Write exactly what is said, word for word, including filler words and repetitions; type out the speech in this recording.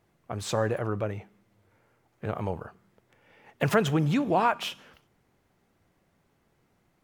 I'm sorry to everybody. You know, I'm over. And friends, when you watch